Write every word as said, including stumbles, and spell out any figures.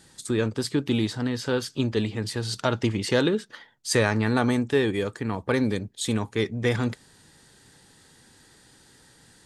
Estudiantes que utilizan esas inteligencias artificiales se dañan la mente debido a que no aprenden, sino que dejan